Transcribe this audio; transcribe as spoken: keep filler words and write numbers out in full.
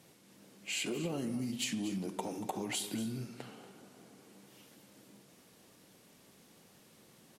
Shall I meet you in the concourse then?